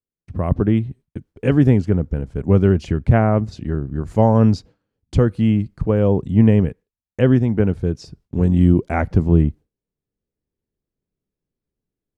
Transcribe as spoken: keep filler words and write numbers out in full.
property, everything's going to benefit, whether it's your calves, your your fawns, turkey, quail, you name it. Everything benefits when you actively